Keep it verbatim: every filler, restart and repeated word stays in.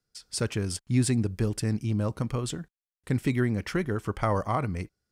such as using the built-in email composer, configuring a trigger for Power Automate,